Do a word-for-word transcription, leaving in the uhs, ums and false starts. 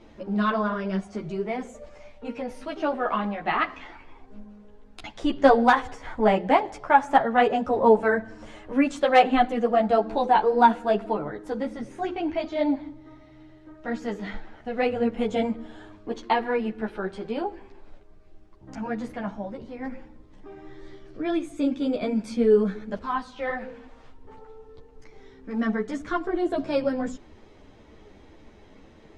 not allowing us to do this. You can switch over on your back. Keep the left leg bent, cross that right ankle over, reach the right hand through the window, pull that left leg forward. So this is sleeping pigeon versus the regular pigeon, whichever you prefer to do. And we're just gonna hold it here, really sinking into the posture. Remember, discomfort is okay when we're